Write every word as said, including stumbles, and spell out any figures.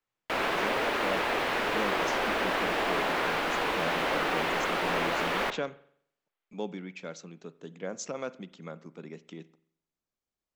Bobby Richardson ütött egy Grand Slamet, Mickey Mantle pedig egy két